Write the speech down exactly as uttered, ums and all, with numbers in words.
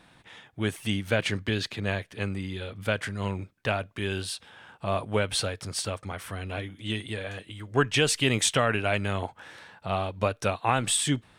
with the Veteran Biz Connect and the uh, veteran owned dot biz uh, websites and stuff, my friend. I, yeah, you, we're just getting started, I know, uh, but uh, I'm super